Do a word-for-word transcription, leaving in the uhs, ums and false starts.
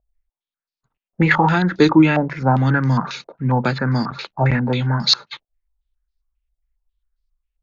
میخواهند بگویند زمان ماست، نوبت ماست، آیندهی ماست.